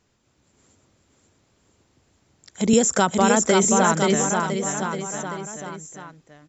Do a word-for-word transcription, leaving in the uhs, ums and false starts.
резко аппарата ресанта